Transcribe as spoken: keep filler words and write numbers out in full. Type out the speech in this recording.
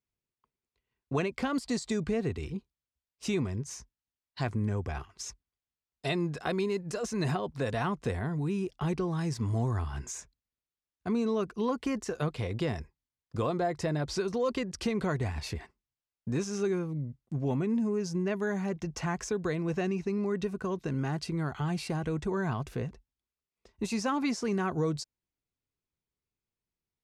When it comes to stupidity, humans have no bounds. And I mean, it doesn't help that out there we idolize morons. I mean, look, look at, okay, again, going back ten episodes, look at Kim Kardashian. This is a woman who has never had to tax her brain with anything more difficult than matching her eyeshadow to her outfit. And she's obviously not road